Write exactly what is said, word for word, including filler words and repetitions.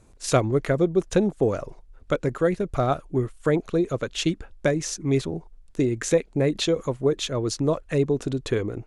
Some were covered with tinfoil, but the greater part were frankly of a cheap base metal, the exact nature of which I was not able to determine.